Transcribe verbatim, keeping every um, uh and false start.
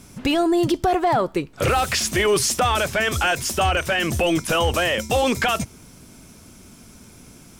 Pilnīgi par velti. Raksti uz starfm at starfm punkt lv un kad